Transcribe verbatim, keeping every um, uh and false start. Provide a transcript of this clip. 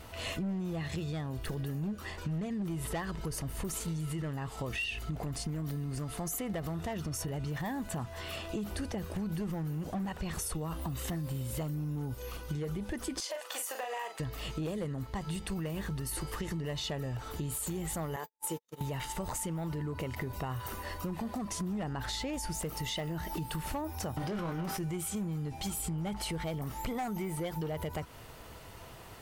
Il n'y a rien autour de nous, même les arbres sont fossilisés dans la roche. Nous continuons de nous enfoncer davantage dans ce labyrinthe et tout à coup, devant nous, on aperçoit enfin des animaux. Il y a des petites chèvres qui se baladent et elles, elles n'ont pas du tout l'air de souffrir de la chaleur. Et si elles sont là, c'est qu'il y a forcément de l'eau quelque part. Donc on continue à marcher sous cette chaleur étouffante. Devant nous se dessine une piscine naturelle en plein désert de la Tatacoa.